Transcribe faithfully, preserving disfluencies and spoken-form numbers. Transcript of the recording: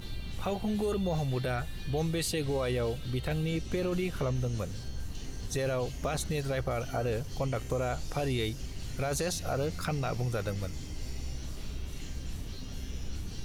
फावखुंगुर महमूदआ बम्बेचे गवायाव बिथांनि पेर'डि खालामदोंमोन, जेराव बासनि ड्राइभार आरो कन्डाक्टरा फारियै राजेश आरो खान्ना बुंजादोंमोन।